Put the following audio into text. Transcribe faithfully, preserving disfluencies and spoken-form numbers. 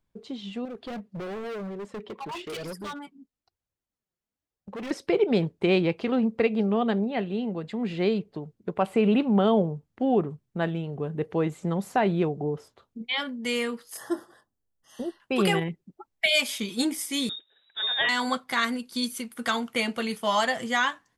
Eu te juro que é bom, e não sei o que, porque o Como que cheiro era eles horrível. comem? Guria, eu experimentei, aquilo impregnou na minha língua de um jeito. Eu passei limão puro na língua depois e não saía o gosto. Meu Deus. Enfim, Porque o né? peixe em si é uma carne que, se ficar um tempo ali fora, já